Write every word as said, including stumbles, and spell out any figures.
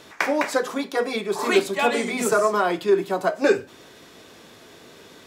Fortsätt skicka videos till oss så kan vi visa de här i Kul i kant här. Nu!